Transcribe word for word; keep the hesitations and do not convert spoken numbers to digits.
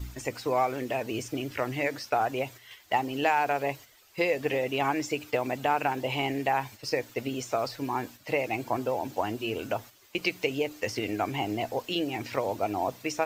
sexualundervisning från högstadiet där min lärare, högröd i ansiktet och med darrande händer, försökte visa oss hur man trär en kondom på en dildo. Vi tyckte jättesynd om henne och ingen frågade något. Vi satt